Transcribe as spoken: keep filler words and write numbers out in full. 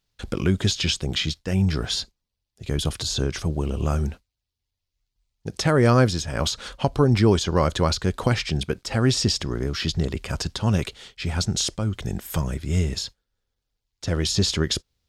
but Lucas just thinks she's dangerous. He goes off to search for Will alone. At Terry Ives' house, Hopper and Joyce arrive to ask her questions, but Terry's sister reveals she's nearly catatonic. She hasn't spoken in five years. Terry's sister explains